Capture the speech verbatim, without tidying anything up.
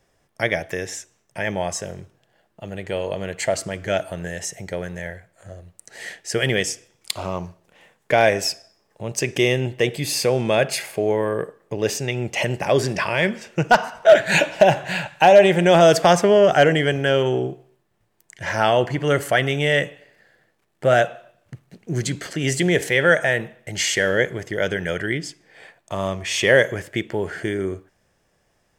I got this. I am awesome. I'm going to go, I'm going to trust my gut on this and go in there. Um, so anyways, um, guys, once again, thank you so much for listening ten thousand times. I don't even know how that's possible. I don't even know how people are finding it, but would you please do me a favor and, and share it with your other notaries? Um, share it with people who